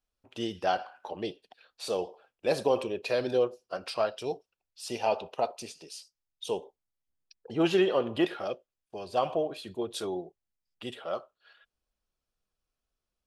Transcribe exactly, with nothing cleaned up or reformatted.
did that commit. So let's go to the terminal and try to see how to practice this. So usually on GitHub, for example, if you go to GitHub,